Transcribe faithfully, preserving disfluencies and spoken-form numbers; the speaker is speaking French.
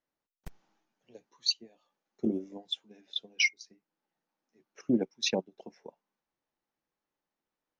La poussière que le vent soulève sur la chaussée n'est plus la poussière d'autrefois.